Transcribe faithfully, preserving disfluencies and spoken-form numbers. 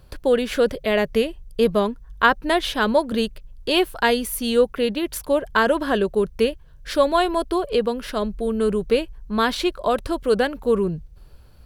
পরিশোধ এড়াতে এবং আপনার সামগ্রিক এফআইসিও ক্রেডিট স্কোর আরও ভাল করতে, সময়মতো এবং সম্পূর্ণরূপে মাসিক অর্থপ্রদান করুন।